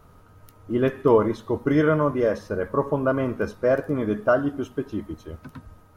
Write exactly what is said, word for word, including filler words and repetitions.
I lettori scoprirono di essere profondamente esperti nei dettagli più specifici.